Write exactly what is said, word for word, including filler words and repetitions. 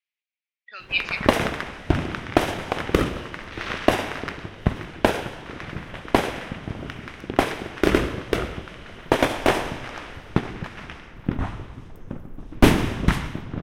Thường em sẽ